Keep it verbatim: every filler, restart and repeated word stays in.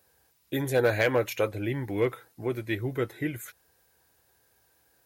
In seiner Heimatstadt Limburg wurde die Hubert-Hilf-Stiftung